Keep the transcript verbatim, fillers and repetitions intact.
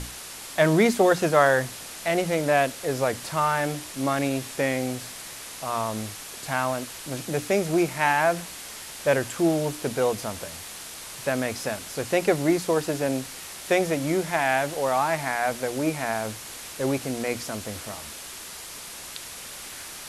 And resources are anything that is like time, money, things, um, talent, the, the things we have that are tools to build something, if that makes sense. So think of resources and things that you have or I have that we have that we can make something from.